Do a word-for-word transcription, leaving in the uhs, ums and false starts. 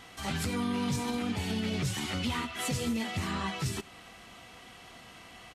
Piazze, mercati.